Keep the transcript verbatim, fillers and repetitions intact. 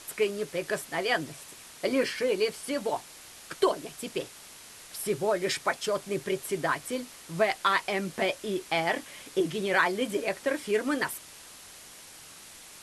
неприкосновенности лишили всего. Кто я теперь? Всего лишь почетный председатель вэ а эм пэ и эр и генеральный директор фирмы НАС.